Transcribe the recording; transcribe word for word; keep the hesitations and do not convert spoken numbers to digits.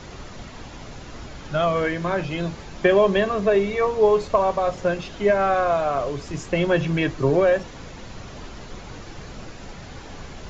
Não, eu imagino. Pelo menos aí eu ouço falar bastante que a, o sistema de metrô é